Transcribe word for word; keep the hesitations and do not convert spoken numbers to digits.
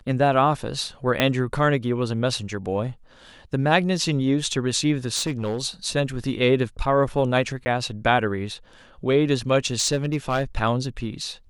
In that office, where Andrew Carnegie was a messenger boy, the magnets in use to receive the signals sent with the aid of powerful nitric acid batteries weighed as much as seventy-five pounds apiece.